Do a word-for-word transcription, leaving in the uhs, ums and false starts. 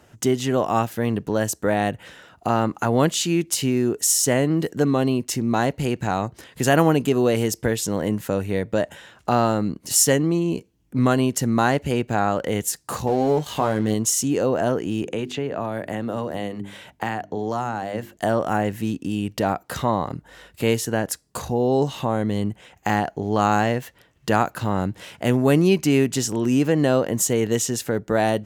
digital offering to bless Brad. Um, I want you to send the money to my PayPal, because I don't want to give away his personal info here, but um, send me money to my PayPal. It's Cole Harmon, C O L E H A R M O N, at live, L I V E, dot com. Okay, so that's Cole Harmon at live dot com. And when you do, just leave a note and say this is for Brad